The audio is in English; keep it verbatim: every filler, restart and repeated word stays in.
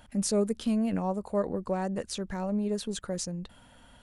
And so the king and all the court were glad that Sir Palomides was christened.